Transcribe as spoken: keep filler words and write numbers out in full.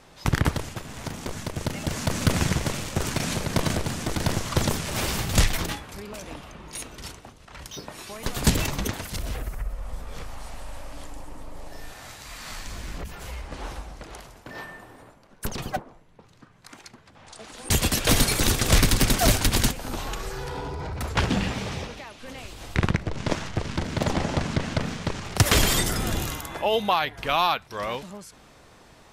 Oh my god, bro.